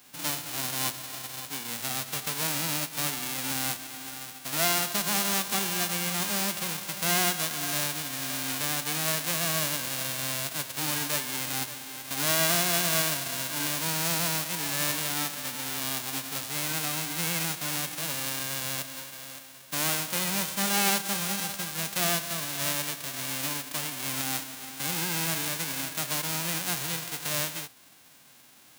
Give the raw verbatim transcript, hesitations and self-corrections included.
فيها كتب قيمة وما تفرق الذين أوتوا الكتاب إلا من بعد ما جاءتهم البينة وما أمروا إلا ليعبدوا الله مخلصين له الدين حنفاء ويقيموا الصلاة ويؤتوا الزكاة وذلك دين القيمة إن الذين كفروا من أهل الكتاب